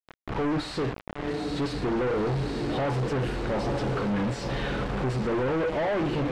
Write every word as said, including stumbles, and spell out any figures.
who sit just below positive positive comments, who's below, or you can